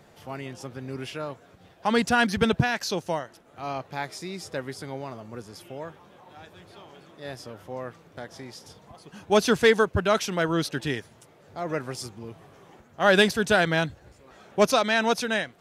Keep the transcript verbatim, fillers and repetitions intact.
funny and something new to show. How many times have you been to PAX so far? Uh, PAX East, every single one of them. What is this, four? I think so. Isn't it? Yeah, so four, PAX East. Awesome. What's your favorite production by Rooster Teeth? Uh, Red versus Blue. All right, thanks for your time, man. What's up, man? What's your name?